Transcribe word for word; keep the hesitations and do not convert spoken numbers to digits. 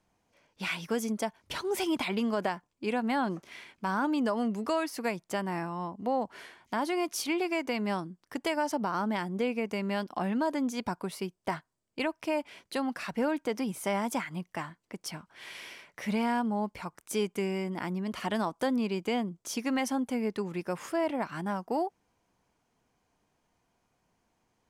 야, 이거 진짜 평생이 달린 거다. 이러면 마음이 너무 무거울 수가 있잖아요. 뭐 나중에 질리게 되면, 그때 가서 마음에 안 들게 되면 얼마든지 바꿀 수 있다. 이렇게 좀 가벼울 때도 있어야 하지 않을까. 그쵸? 그래야 뭐 벽지든 아니면 다른 어떤 일이든 지금의 선택에도 우리가 후회를 안 하고